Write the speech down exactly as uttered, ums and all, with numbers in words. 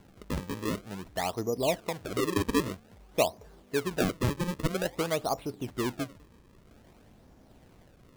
Wenn ich darüber laufe, kommt dann wieder die Stimme. So, das ist die Kombination als Abschluss bestätigt.